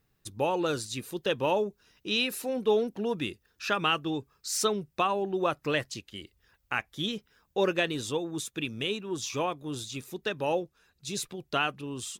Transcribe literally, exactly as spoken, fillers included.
bolas de futebol e fundou um clube chamado São Paulo Athletic. Aqui organizou os primeiros jogos de futebol disputados